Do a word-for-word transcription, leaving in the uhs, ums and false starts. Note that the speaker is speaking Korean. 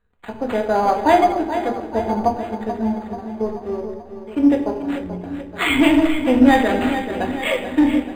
자꾸 제가 사이버트 붙고 반박해서 죄송해서 그것도 힘들 것 같습니다. 의미하지 않습니다.